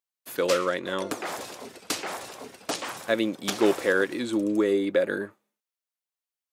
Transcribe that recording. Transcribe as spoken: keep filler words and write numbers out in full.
filler right now. Having Eagle Parrot is way better.